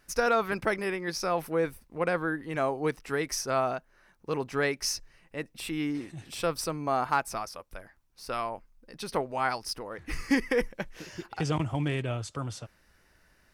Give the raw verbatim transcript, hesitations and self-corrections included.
instead of impregnating herself with whatever, you know, with Drake's, uh, little Drake's, it, she shoved some uh, hot sauce up there. So it's just a wild story. His own homemade uh, spermicide.